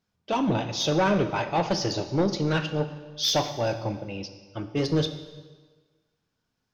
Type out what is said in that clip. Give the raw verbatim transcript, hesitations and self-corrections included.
Domler is surrounded by offices of multinational software companies and business